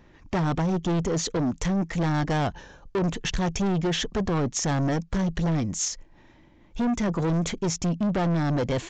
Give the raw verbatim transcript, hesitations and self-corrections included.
Dabei geht es um Tanklager und strategisch bedeutsame Pipelines. Hintergrund ist die Übernahme der